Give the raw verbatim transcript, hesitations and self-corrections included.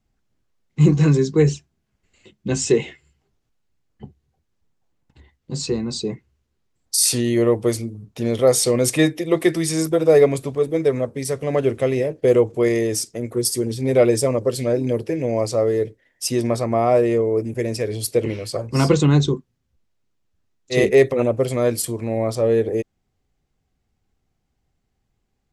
Entonces, pues, no sé, no sé, no sé. Sí, bro, pues tienes razón. Es que ti- lo que tú dices es verdad. Digamos, tú puedes vender una pizza con la mayor calidad, pero pues en cuestiones generales a una persona del norte no va a saber si es masa madre o diferenciar esos términos, Una ¿sabes? persona del sur, Eh, sí. eh, para una persona del sur no va a saber